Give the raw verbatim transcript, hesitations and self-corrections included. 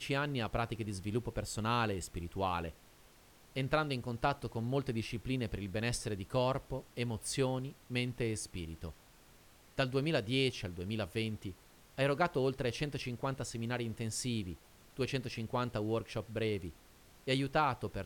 anni a pratiche di sviluppo personale e spirituale, entrando in contatto con molte discipline per il benessere di corpo, emozioni, mente e spirito. Dal duemiladieci al duemilaventi ha erogato oltre centocinquanta seminari intensivi, duecentocinquanta workshop brevi e aiutato per